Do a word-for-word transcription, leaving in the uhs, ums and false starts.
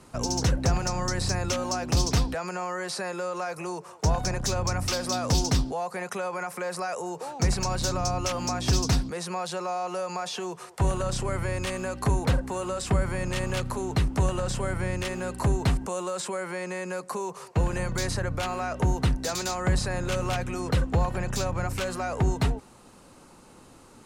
Ooh, diamond on my wrist ain't look like glue. Diamond on my wrist ain't look like glue. Walk in the club and I flex like ooh. Walk in the club and I flex like ooh. Mix Margiela all up my shoe. Mix Margiela all up my shoe. Pull up swerving in the coupe. Pull up swerving in the coupe. Pull up swerving in the coupe. Pull up swerving in the coupe. Moving them bricks at the bound like ooh. Diamond on wrist ain't look like glue. Walk in the club and I flex like ooh.